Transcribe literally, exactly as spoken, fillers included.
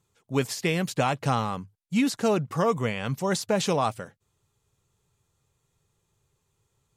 with Stamps dot com. Use code PROGRAM for a special offer.